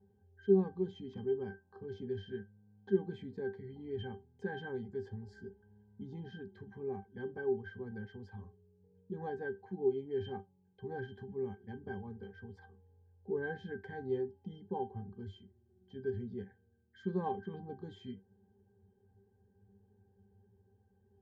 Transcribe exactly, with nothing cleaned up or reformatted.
说到歌曲小面板，可喜的是，这首歌曲在 Q Q 音乐上再上了一个层次，已经是突破了两百五十万的收藏。另外在酷狗音乐上同样是突破了两百万的收藏，果然是开年第一爆款歌曲，值得推荐。说到周深的歌曲，